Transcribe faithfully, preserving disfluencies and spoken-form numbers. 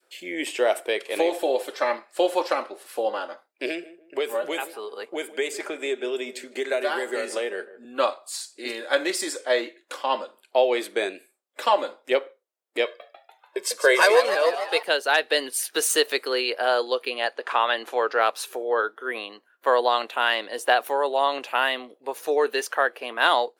Huge draft pick. And four four for tram, four four trample for four mana. Mm-hmm. With right? with Absolutely. with basically the ability to get it out that of your graveyard later. Nuts. In, and this is a common. Always been common. Yep. Yep. It's crazy. I would know because I've been specifically uh, looking at the common four drops for green for a long time. Is that for a long time before this card came out,